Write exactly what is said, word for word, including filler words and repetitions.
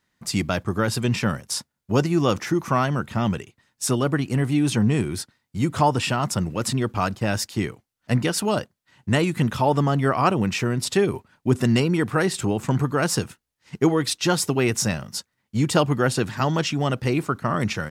To you by Progressive Insurance. Whether you love true crime or comedy, celebrity interviews or news, you call the shots on what's in your podcast queue. And guess what? Now you can call them on your auto insurance too with the Name Your Price tool from Progressive. It works just the way it sounds. You tell Progressive how much you want to pay for car insurance,